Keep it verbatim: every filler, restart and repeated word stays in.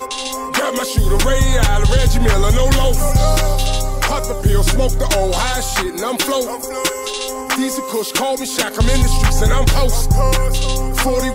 Grab my shooter, Ray Allen, Reggie Miller, no low. Pop the pill, smoke the old high shit, and I'm float. Diesel Kush, call me Shaq, I'm in the streets and I'm post. forty